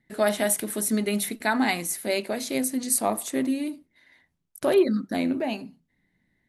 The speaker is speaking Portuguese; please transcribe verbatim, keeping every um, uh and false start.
que eu achasse que eu fosse me identificar mais. Foi aí que eu achei essa de software e tô indo, tá indo bem.